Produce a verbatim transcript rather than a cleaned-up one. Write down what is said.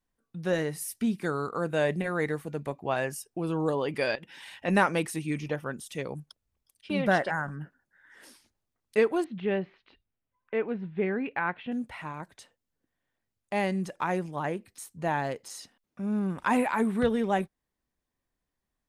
the speaker or the narrator for the book was was really good, and that makes a huge difference too. Huge but difference. um it was just it was very action packed, and I liked that. mm, I I really liked